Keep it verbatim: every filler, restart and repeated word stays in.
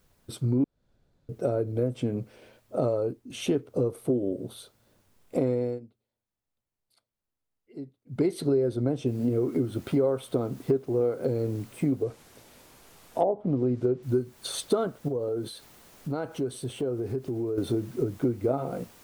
this movie I mentioned, uh, Ship of Fools, and it basically, as I mentioned, you know, it was a P R stunt, Hitler and Cuba. Ultimately, the, the stunt was not just to show that Hitler was a, a good guy,